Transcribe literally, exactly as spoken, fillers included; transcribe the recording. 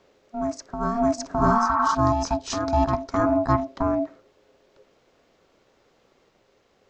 Москва, Москва, двадцать четыре, там картон.